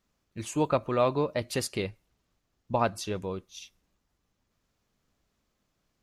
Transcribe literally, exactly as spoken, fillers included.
Il suo capoluogo è České Budějovice.